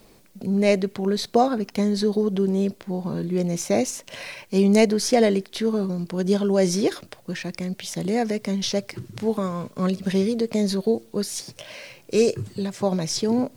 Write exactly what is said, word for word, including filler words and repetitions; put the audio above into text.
une aide pour le sport avec quinze euros donnés pour l'U N S S et une aide aussi à la lecture, on pourrait dire loisir, pour que chacun puisse aller avec un chèque pour un, en librairie de quinze euros aussi. Et la formation